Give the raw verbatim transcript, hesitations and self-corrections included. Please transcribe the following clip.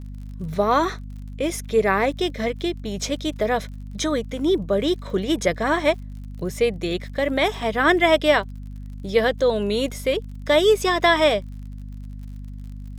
वाह! इस किराये के घर के पीछे की तरफ जो इतनी बड़ी खुली जगह है, उसे देखकर मैं हैरान रह गया। यह तो उम्मीद से कई ज्यादा है।